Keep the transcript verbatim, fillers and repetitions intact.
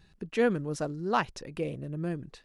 but German was alight again in a moment.